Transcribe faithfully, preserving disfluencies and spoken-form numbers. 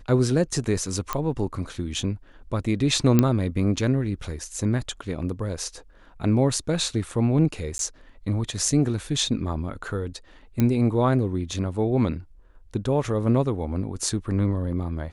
I was led to this as a probable conclusion by the additional mammae being generally placed symmetrically on the breast, and more especially from one case in which a single efficient mamma occurred in the inguinal region of a woman, the daughter of another woman with supernumerary mammae.